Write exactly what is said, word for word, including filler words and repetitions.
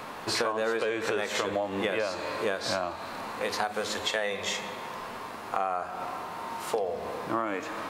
so there is a connection. From one, yes, yeah. yes. Yeah. It happens to change uh, form. Right.